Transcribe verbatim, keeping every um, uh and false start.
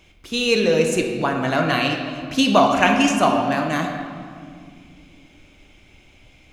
พี่เลยสิบวันมาแล้วไหนพี่บอกครั้งที่สองแล้วนะ